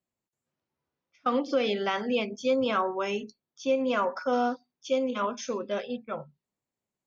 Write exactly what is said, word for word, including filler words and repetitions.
长嘴蓝脸尖鸟为尖鸟科尖鸟属的一种。